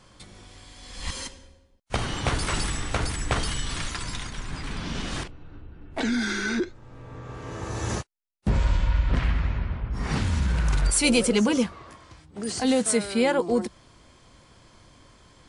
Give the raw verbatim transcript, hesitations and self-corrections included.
Свидетели были? Люцифер, утро...